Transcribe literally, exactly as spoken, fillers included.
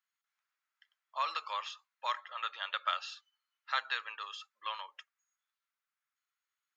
All the cars parked under the underpass had their windows blown out.